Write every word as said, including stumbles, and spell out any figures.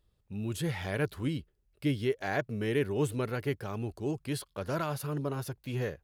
مجھے حیرت ہوئی کہ یہ ایپ میرے روزمرہ کے کاموں کو کس قدر آسان بنا سکتی ہے۔